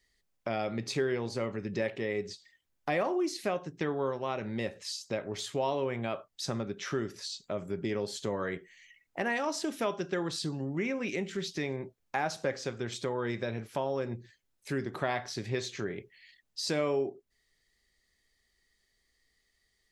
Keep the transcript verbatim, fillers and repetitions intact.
uh, materials over the decades, I always felt that there were a lot of myths that were swallowing up some of the truths of the Beatles story. And I also felt that there were some really interesting aspects of their story that had fallen through the cracks of history. So